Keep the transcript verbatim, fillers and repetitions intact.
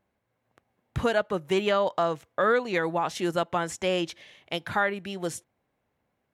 put up a video of earlier while she was up on stage, and Cardi B was